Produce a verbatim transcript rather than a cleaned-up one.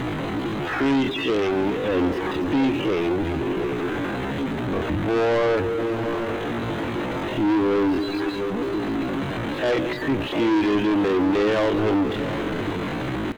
preaching and speaking before he was executed and they nailed him